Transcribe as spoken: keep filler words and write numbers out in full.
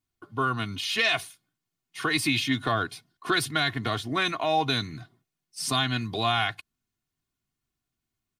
Berman, Chef, Tracy Schuchart, Chris McIntosh, Lynn Alden, Simon Black,